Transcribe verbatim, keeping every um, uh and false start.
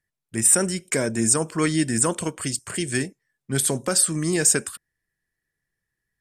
Les syndicats des employés des entreprises privées ne sont pas soumis à cette règle.